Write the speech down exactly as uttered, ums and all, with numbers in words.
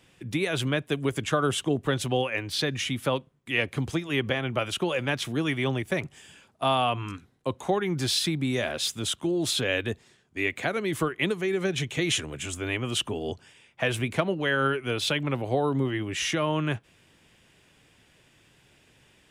Diaz met the, with the charter school principal and said she felt yeah, completely abandoned by the school, and that's really the only thing. Um, according to C B S, the school said the Academy for Innovative Education, which is the name of the school, has become aware that a segment of a horror movie was shown